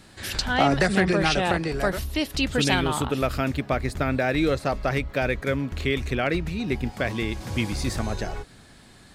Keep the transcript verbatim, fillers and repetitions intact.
Time uh, membership for fifty percent off. Sunil Khan की Pakistan diary और साप्ताहिक कार्यक्रम खेल खिलाड़ी भी, लेकिन पहले बीबीसी समाचार।